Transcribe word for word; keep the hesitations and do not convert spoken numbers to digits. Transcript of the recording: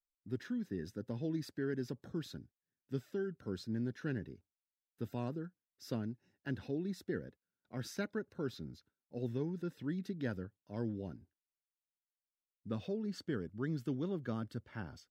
The truth is that the Holy Spirit is a person, the third person in the Trinity. The Father, Son, and Holy Spirit are separate persons, although the three together are one. The Holy Spirit brings the will of God to pass